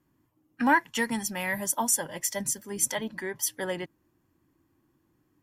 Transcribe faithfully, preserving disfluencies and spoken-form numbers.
Mark Juergensmeyer has also extensively studied groups related to